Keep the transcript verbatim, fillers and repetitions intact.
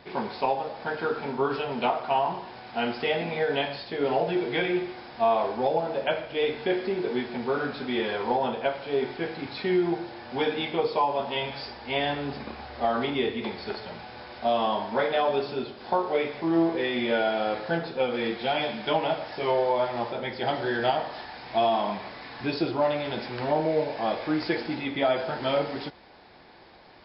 From solvent printer conversion dot com. I'm standing here next to an oldie but goodie uh, Roland F J fifty that we've converted to be a Roland F J fifty-two with EcoSolvent inks and our media heating system. Um, right now this is partway through a uh, print of a giant donut, so I don't know if that makes you hungry or not. Um, this is running in its normal uh, three sixty D P I print mode, which is